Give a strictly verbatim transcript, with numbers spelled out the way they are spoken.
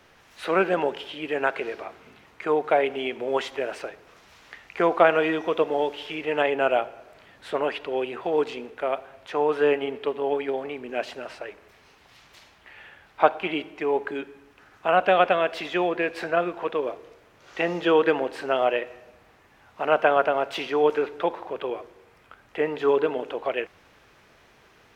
それでも聞き入れなければ教会に申し出なさい。教会の言うことも聞き入れないなら、その人を異邦人か徴税人と同様にみなしなさい。はっきり言っておく。あなた方が地上でつなぐことは天上でもつながれ、あなた方が地上で解くことは天上でも解かれる。